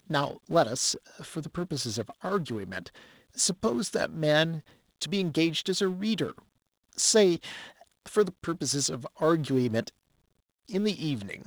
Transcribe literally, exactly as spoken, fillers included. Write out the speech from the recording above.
Now let us, for the purposes of argument, suppose that man to be engaged as a reader, say, for the purposes of argument, in the evening,